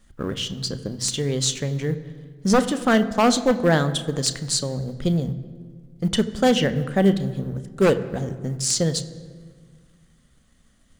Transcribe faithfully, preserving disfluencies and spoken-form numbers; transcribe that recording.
apparitions of the mysterious stranger, as if to find plausible grounds for this consoling opinion, and took pleasure in crediting him with good rather than sinister.